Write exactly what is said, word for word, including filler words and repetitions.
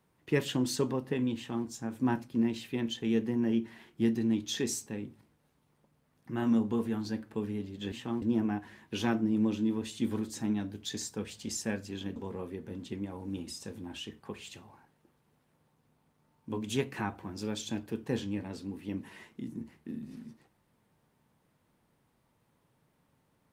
pierwszą sobotę miesiąca w Matki Najświętszej, jedynej, jedynej czystej, mamy obowiązek powiedzieć, że nie ma żadnej możliwości wrócenia do czystości serc, jeżeli zborowie będzie miało miejsce w naszych kościołach. Bo gdzie kapłan, zwłaszcza to też nieraz mówiłem,